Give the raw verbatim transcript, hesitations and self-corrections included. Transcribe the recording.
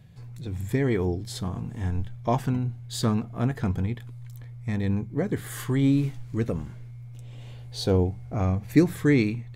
It's a very old song and often sung unaccompanied and in rather free rhythm. So uh, feel free